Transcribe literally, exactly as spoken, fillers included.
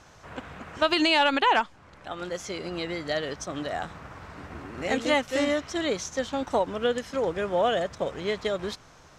Vad vill ni göra med det då? Ja, men det ser ju inget vidare ut som det är. En träffar ju turister som kommer och det frågar var är torget. Ja, du